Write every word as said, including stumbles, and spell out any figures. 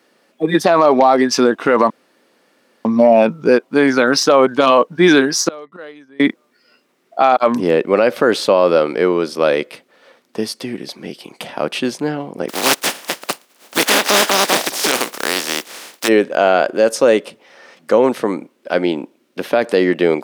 anytime I walk into their crib, I'm oh, man, that these are so dope. These are so crazy. Um, yeah, when I first saw them, it was like, this dude is making couches now? Like, it's so crazy. Dude, uh, that's like going from, I mean, the fact that you're doing